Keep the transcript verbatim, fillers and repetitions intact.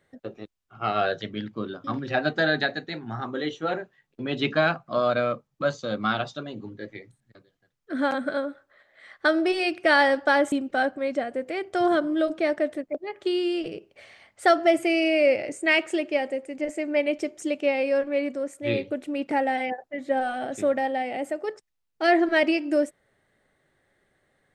थे। हाँ जी बिल्कुल, हम ज्यादातर जाते थे महाबलेश्वर, इमेजिका, और बस महाराष्ट्र में ही घूमते थे ज्यादातर। हाँ हाँ। हम भी एक का- पास थीम पार्क में जाते थे, तो हम लोग क्या करते थे ना कि सब वैसे स्नैक्स लेके आते थे। जैसे मैंने चिप्स लेके आई और मेरी दोस्त ने जी कुछ मीठा लाया, फिर अ, जी। सोडा लाया, ऐसा कुछ। और हमारी एक दोस्त